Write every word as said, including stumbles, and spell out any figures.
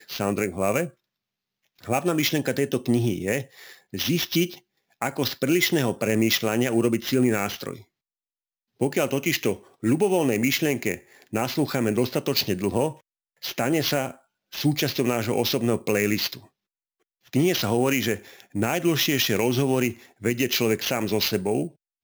soundtrack v hlave. Hlavná myšlienka tejto knihy je zistiť, ako z prílišného premýšľania urobiť silný nástroj. Pokiaľ totižto ľubovoľnej myšlienke naslúchame dostatočne dlho, stane sa súčasťou nášho osobného playlistu. V knihe sa hovorí, že najdôležitejšie rozhovory vedie človek sám so sebou